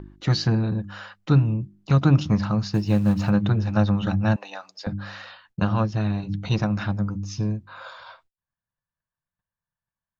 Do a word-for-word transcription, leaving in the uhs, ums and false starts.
就是炖要炖挺长时间的，才能炖成那种软烂的样子，然后再配上它那个汁。